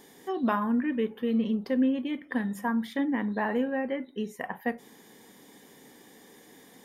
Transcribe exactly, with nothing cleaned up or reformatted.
The boundary between intermediate consumption and value added is affected.